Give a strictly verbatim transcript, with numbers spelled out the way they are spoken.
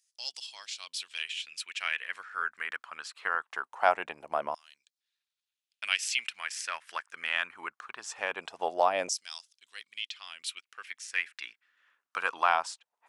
All the harsh observations which I had ever heard made upon his character crowded into my mind, and I seemed to myself like the man who had put his head into the lion's mouth a great many times with perfect safety, but at last